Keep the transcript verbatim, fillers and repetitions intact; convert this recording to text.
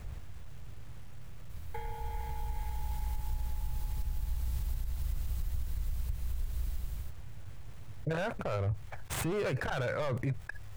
É, cara. Sim, cara, ó,